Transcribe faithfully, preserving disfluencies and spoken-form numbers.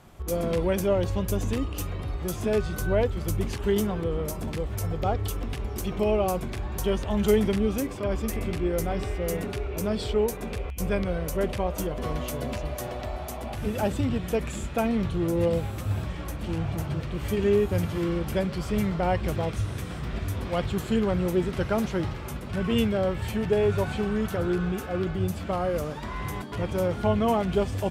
The weather is fantastic. The stage is great with a big screen on the, on the, on the back. People are just enjoying the music, so I think it will be a nice, uh, a nice show and then a great party after the show. So I think it takes time to, uh, to, to, to feel it and to, then to think back about what you feel when you visit the country. Maybe in a few days or few weeks I will, I will be inspired. But uh, for now I'm just